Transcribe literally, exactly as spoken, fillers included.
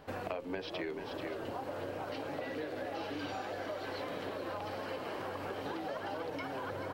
I've missed you. Missed you.